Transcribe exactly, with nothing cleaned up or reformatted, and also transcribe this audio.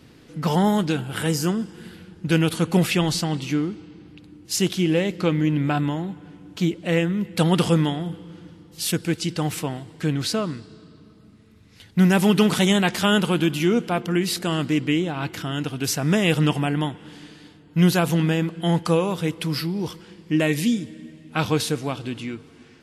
grande raison de notre confiance en Dieu, c'est qu'il est comme une maman qui aime tendrement ce petit enfant que nous sommes. Nous n'avons donc rien à craindre de Dieu, pas plus qu'un bébé a à craindre de sa mère normalement. Nous avons même encore et toujours la vie à recevoir de Dieu.